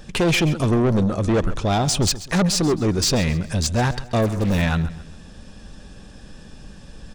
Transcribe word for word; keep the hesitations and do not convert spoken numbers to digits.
The education of the woman of the upper class was absolutely the same as that of the man.